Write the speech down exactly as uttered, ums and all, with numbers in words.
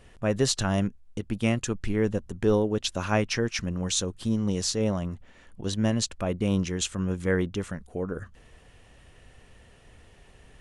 By this time, it began to appear that the bill which the High Churchmen were so keenly assailing was menaced by dangers from a very different quarter.